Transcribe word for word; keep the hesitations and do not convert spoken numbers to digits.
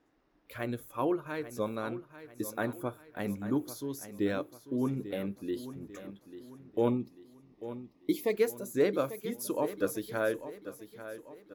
keine Faulheit, sondern ist einfach ein Luxus, der unendlich gut tut. Und ich vergesse das selber viel zu oft, dass ich halt